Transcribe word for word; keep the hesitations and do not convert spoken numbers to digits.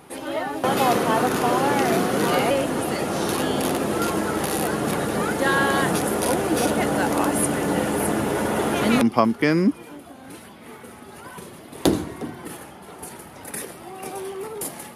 And pumpkin.